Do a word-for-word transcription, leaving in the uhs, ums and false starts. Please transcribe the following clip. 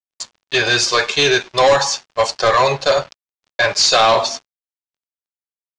It is located north of Toronto and south